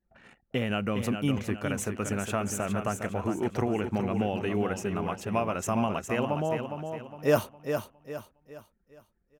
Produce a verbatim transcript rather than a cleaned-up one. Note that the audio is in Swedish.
en av dem som inte lyckades sätta sina chanser med tanke på hur otroligt många mål det gjordes i den matchen. Vad var det sammanlagt? elva mål? Ja, ja, ja, ja.